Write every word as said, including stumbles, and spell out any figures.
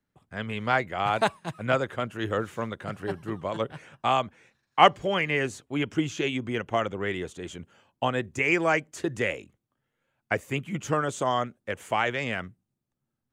I mean, my God, another country heard from the country of Drew Butler. Um, our point is we appreciate you being a part of the radio station. On a day like today, I think you turn us on at five a.m.,